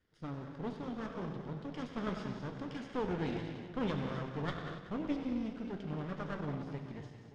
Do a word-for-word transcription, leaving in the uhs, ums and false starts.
さんプロソーダーコントポッドキャスト配信ポッドキャストルルイ今夜もらう手はコンビニに行くときのあなた多分のステッキです。